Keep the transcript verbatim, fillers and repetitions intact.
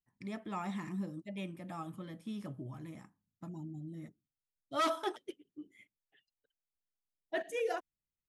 เรียบร้อยหางเหินกระเด็นกระดอนคนละที่กับหัวเลยอะประมาณนั้นเลยอะเออจริงเหรอ